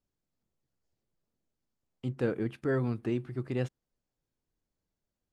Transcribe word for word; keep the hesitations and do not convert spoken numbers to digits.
Então, eu te perguntei porque eu queria